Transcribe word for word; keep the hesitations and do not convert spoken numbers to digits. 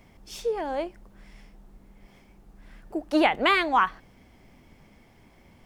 เชี่ยเอ้ยกูเกลียดแม่งว่ะ